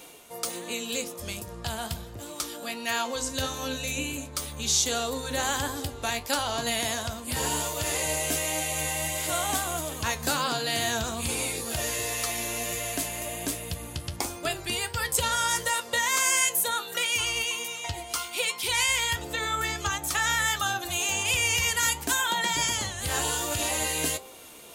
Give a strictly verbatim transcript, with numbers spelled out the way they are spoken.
He lifted me up when I was lonely. He showed up. I call him Yahweh. Oh, I call him Yahweh. When people turned their backs on me, He came through in my time of need. I call him Yahweh.